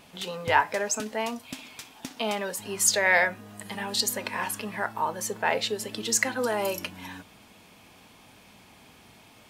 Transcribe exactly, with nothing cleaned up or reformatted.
jean jacket or something, and it was Easter, and I was just like asking her all this advice. She was like, you just gotta like